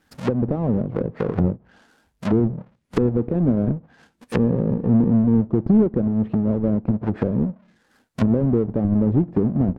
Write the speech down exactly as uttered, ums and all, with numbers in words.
dan betalen we als werkgever. Dus we kennen, uh, in, in de cultuur kennen we misschien wel werk in privé. En loondoorbetaling bij ziekte, nou,